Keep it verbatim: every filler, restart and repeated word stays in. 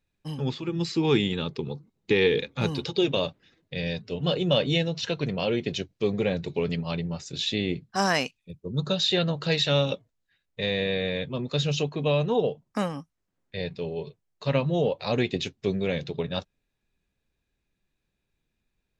うん、なんかそれもすごいいいなと思って、あと、うん。例えば、えっと、まあ、今、家の近くにも歩いてじゅっぷんぐらいのところにもありますし、はい。えっと、昔、あの、会社、えーまあ、昔の職場の、うん。えっと、からも歩いてじゅっぷんぐらいのところになっ